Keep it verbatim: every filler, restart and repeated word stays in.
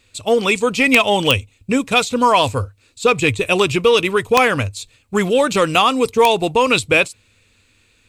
Only Virginia only. New customer offer. Subject to eligibility requirements. Rewards are non-withdrawable bonus bets.